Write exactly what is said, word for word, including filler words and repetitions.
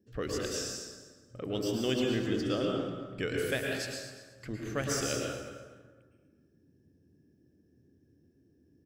process. Uh, once the noise removal is done, go Effect, Compressor,